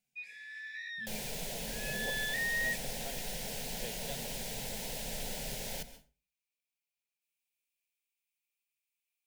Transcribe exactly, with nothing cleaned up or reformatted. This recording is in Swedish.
i år. Ganska starkt väggrande.